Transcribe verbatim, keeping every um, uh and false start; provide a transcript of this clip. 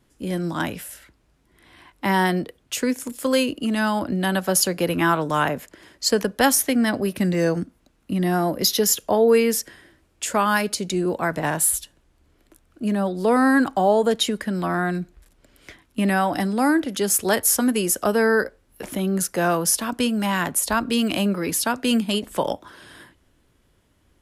in life. And truthfully, you know, none of us are getting out alive. So the best thing that we can do, you know, is just always try to do our best. You know, learn all that you can learn, you know, and learn to just let some of these other things go. Stop being mad. Stop being angry. Stop being hateful.